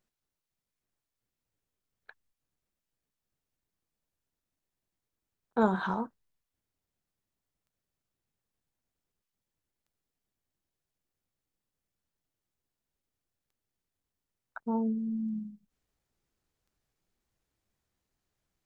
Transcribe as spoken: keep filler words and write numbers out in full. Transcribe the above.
嗯，好。嗯，